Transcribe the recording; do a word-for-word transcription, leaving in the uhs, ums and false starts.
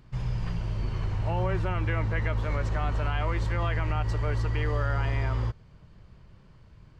Always when I'm doing pickups in Wisconsin, I always feel like I'm not supposed to be where I am.